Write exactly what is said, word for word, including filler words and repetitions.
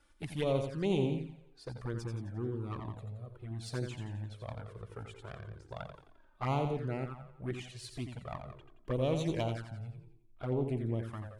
If you ask me, said Prince Andrew without looking up. He was censuring his father for the first time in his life. I did not wish to speak about it, but as you asked me, I will give you my frank